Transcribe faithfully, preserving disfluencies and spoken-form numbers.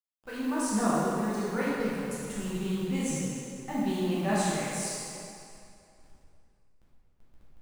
But you must know that there is a great difference between being busy and being industrious.